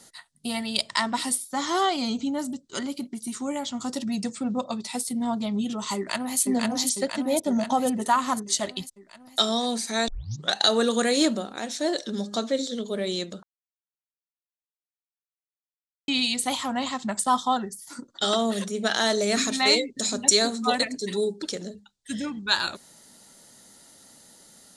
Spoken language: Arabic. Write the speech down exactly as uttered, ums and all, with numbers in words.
يعني انا بحسها، يعني في ناس بتقولك البيتي فور عشان خاطر بيدوب في البق وبتحس ان هو جميل وحلو. انا بحس ان رموش الست ديت المقابل بتاعها الشرقي. اه فعلا، او الغريبة، عارفة المقابل الغريبة. دي سايحه ونايحه في نفسها خالص. اه دي بقى اللي هي حرفيا لا، تحطيها في بقك تدوب كده. تدوب بقى.